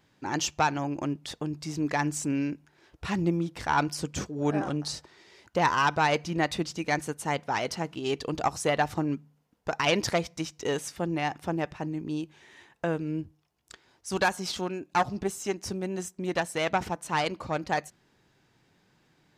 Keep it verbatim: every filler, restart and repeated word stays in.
Anspannung und, und diesem ganzen Pandemiekram zu tun ja. und der Arbeit, die natürlich die ganze Zeit weitergeht und auch sehr davon beeinträchtigt ist von der, von der Pandemie. Ähm, so dass ich schon auch ein bisschen zumindest mir das selber verzeihen konnte, als